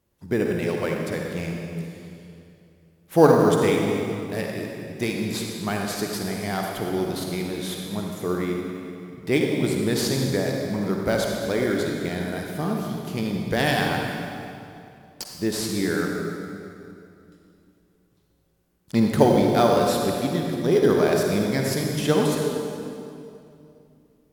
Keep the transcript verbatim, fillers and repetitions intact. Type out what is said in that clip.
A bit of a nail-biting type game. Fordham versus Dayton. Dayton's minus six and a half. Total of this game is one thirty. Dayton was missing that one of their best players again, and I thought he came back this year in Kobe Ellis, but he didn't play their last game against Saint Joseph.